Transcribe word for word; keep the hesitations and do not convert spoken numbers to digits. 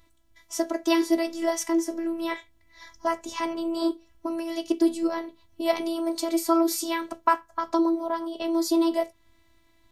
Seperti yang sudah dijelaskan sebelumnya, latihan ini memiliki tujuan, yakni mencari solusi yang tepat atau mengurangi emosi negatif.